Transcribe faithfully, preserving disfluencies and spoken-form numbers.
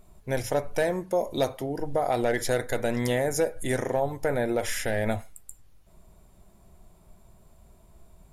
Nel frattempo, la turba alla ricerca d'Agnese irrompe nella scena.